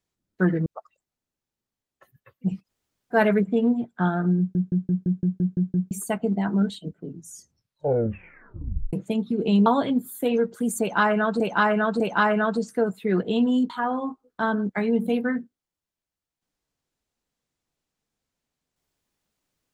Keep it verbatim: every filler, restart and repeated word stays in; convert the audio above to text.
for the okay. Got everything. Um, second that motion, please. Oh. Thank you, Amy. All in favor, please say aye, and I'll say aye, and I'll say aye, and I'll just go through. Amy Powell, um, are you in favor?